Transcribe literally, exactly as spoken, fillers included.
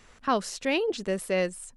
How strange this is.